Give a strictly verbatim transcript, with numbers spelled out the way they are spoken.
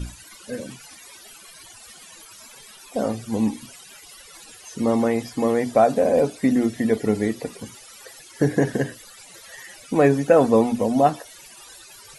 É. Não, mam- se mamãe, se mamãe paga, o filho, o filho aproveita, pô. Mas então, vamos, vamos marcar.